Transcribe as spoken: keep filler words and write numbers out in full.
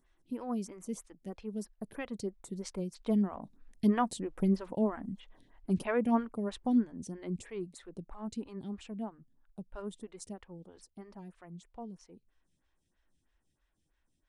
He always insisted that he was accredited to the States General, and not to the Prince of Orange, and carried on correspondence and intrigues with the party in Amsterdam, opposed to the stadholder's anti-French policy.